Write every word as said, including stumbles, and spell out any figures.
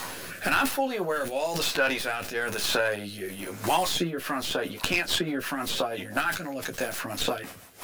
And I'm fully aware of all the studies out there that say you, you won't see your front sight, you can't see your front sight, you're not going to look at that front sight.